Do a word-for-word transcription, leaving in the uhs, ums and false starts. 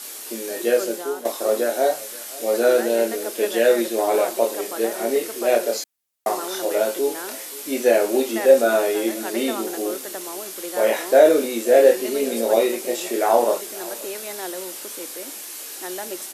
النجاسة مخرجها، وزاد المتجاوز على قدر الدرهم لا تسمع الصلاة إذا وجد ما يزيده، ويحتال لإزالته من غير كشف العورة.